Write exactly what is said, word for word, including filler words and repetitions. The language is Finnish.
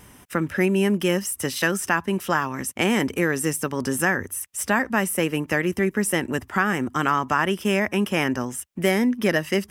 From premium gifts to show-stopping flowers and irresistible desserts, start by saving thirty-three percent with Prime on all body care and candles. Then get a fifty